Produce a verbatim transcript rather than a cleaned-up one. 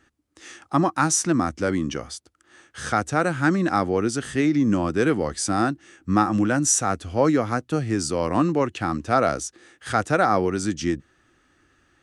اما اصل مطلب اینجاست. خطر همین عوارض خیلی نادر واکسن معمولاً صدها یا حتی هزاران بار کمتر از خطر عوارض جدی